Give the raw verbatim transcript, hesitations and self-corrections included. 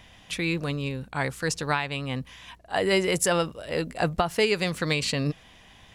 tree when you are first arriving, and it's a, a buffet of information.